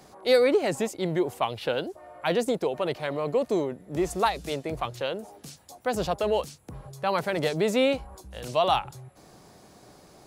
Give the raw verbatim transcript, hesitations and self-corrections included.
It already has this inbuilt function. I just need to open the camera, go to this light painting function, press the shutter mode, tell my friend to get busy, and voila!